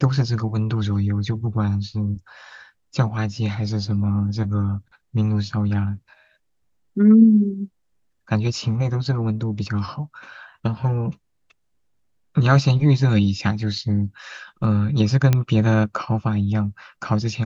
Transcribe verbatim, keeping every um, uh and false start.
都是这个温度左右，就不管是叫花鸡还是什么这个明炉烧鸭，嗯，感觉禽类都这个温度比较好。然后你要先预热一下，就是，呃，也是跟别的烤法一样，烤之前